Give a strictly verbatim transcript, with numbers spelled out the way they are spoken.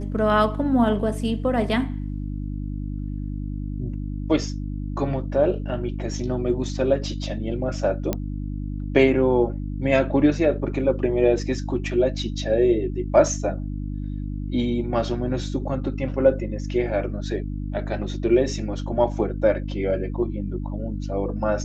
probado como algo así por allá? Pues como tal, a mí casi no me gusta la chicha ni el masato, pero me da curiosidad porque es la primera vez que escucho la chicha de, de pasta. Y más o menos tú cuánto tiempo la tienes que dejar, no sé. Acá nosotros le decimos como afuertar, que vaya cogiendo como un sabor más